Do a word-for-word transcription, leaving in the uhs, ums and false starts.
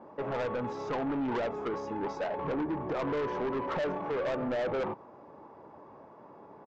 have I done so many reps for a single set. Then we did dumbbell shoulder press for another